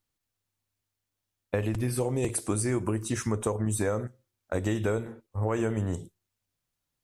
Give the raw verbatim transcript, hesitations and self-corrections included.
Elle est désormais exposée au British Motor Museum à Gaydon, Royaume-Uni.